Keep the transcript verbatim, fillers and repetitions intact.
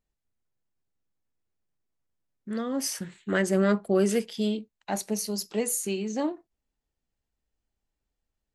Nossa, mas é uma coisa que as pessoas precisam.